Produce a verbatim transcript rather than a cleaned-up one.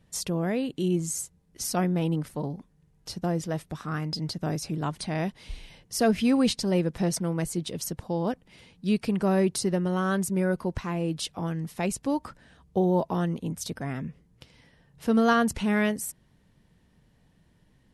story is so meaningful to those left behind and to those who loved her. So if you wish to leave a personal message of support, you can go to the Milan's Miracle page on Facebook or on Instagram. For Milan's parents,